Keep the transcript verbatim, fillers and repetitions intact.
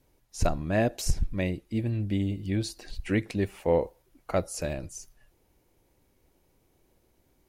Some maps may even be used strictly for cutscenes.